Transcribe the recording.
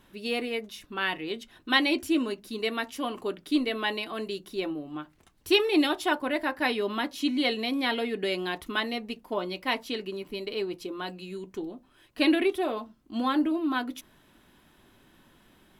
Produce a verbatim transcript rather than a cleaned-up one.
Vierge marriage mane itimo e kinde machon kod kinde mane ondikie muma. Timni ne ochakore kaka yo ma chi liel ne nyalo yudo e ng'at mane dhi konye kaachiel gi nyithinde e weche mag yuto kendo rito mwandu mag